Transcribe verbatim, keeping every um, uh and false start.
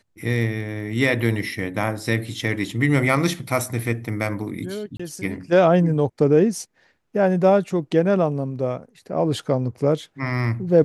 e, ye dönüşüyor. Daha zevk içerdiği için. Bilmiyorum, yanlış mı tasnif ettim ben bu iki, Yok, iki kelime? kesinlikle aynı noktadayız. Yani daha çok genel anlamda işte alışkanlıklar Hmm, ve